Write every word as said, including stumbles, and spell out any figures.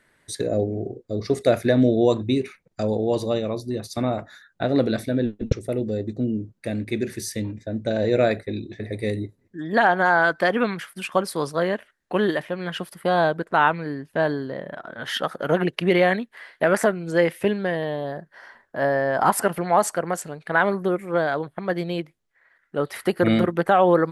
او او شفت افلامه وهو كبير او وهو صغير قصدي. اصل انا اغلب الافلام اللي بشوفها له ب- بيكون كان كبير في السن. فانت ايه رايك في ال- في الحكايه دي؟ لا انا تقريبا ما شفتوش خالص وهو صغير. كل الافلام اللي انا شفته فيها بيطلع عامل فيها ال- الشخ... الراجل الكبير يعني. يعني مثلا زي فيلم آه، آه، عسكر في المعسكر مثلا، كان عامل دور آه، ابو محمد هنيدي. لو تفتكر الدور امم بتاعه لما